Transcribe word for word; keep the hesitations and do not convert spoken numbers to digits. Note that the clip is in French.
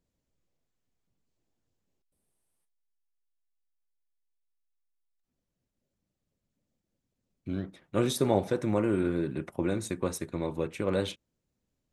Hmm. Non, justement, en fait, moi, le, le problème, c'est quoi? C'est que ma voiture, là,